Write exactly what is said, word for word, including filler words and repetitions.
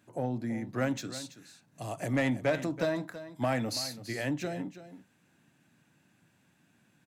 all the branches. Uh, a main battle tank minus the engine.